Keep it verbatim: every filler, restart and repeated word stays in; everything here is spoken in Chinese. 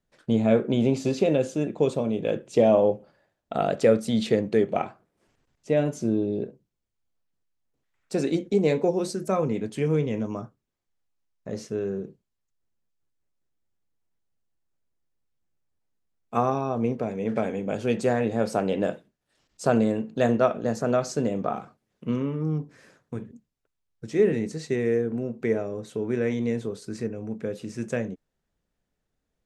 你还你已经实现的是扩充你的交啊、交际圈，对吧？这样子，就是一一年过后是到你的最后一年了吗？还是啊？明白明白明白，所以接下来你还有三年的，三年两到两三到四年吧。嗯，我我觉得你这些目标，所未来一年所实现的目标，其实在你